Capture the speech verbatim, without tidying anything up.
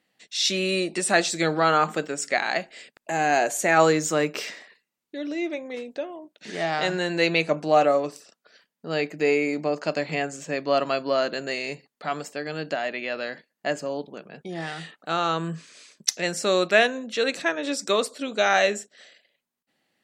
she decides she's going to run off with this guy. Uh, Sally's like, you're leaving me, don't. Yeah. And then they make a blood oath. Like, they both cut their hands and say, blood on my blood, and they promise they're going to die together as old women. Yeah. Um, and so then Jilly kind of just goes through guys.